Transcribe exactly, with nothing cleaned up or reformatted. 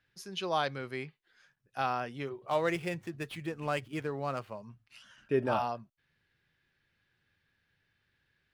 in July movie. Uh, you already hinted that you didn't like either one of them. Did not. Um,